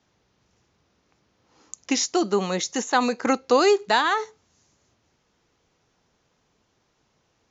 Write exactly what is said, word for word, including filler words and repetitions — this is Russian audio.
Ты что думаешь, ты самый крутой, да?